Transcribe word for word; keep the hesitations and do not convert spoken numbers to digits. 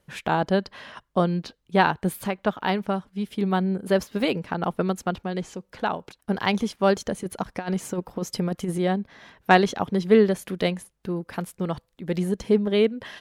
startet. Und ja, das zeigt doch einfach, wie viel man selbst bewegen kann, auch wenn man es manchmal nicht so glaubt. Und eigentlich wollte ich das jetzt auch gar nicht so groß thematisieren, weil ich auch nicht will, dass du denkst, du kannst nur noch über diese Themen reden,